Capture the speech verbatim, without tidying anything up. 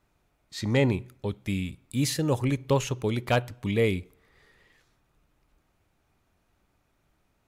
σημαίνει ότι ή σε ενοχλεί τόσο πολύ κάτι που λέει